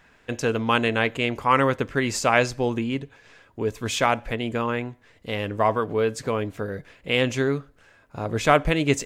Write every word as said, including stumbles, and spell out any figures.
into the Monday night game. Connor with a pretty sizable lead with Rashad Penny going and Robert Woods going for Andrew. Uh, Rashad Penny gets